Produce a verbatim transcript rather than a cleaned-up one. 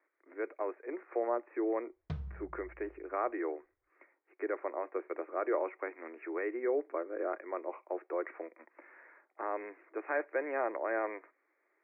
wird aus Information zukünftig Radio. Ich gehe davon aus, dass wir das Radio aussprechen und nicht Radio, weil wir ja immer noch auf Deutsch funken. Ähm, das heißt, wenn ihr an eurem